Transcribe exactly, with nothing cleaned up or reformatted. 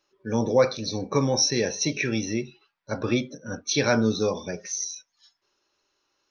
L'endroit qu'ils ont commencé à sécuriser abrite un Tyrannosaure Rex.